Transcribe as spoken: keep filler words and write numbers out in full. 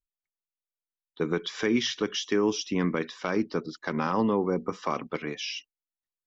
Der wurdt feestlik stilstien by it feit dat it kanaal no wer befoarber is.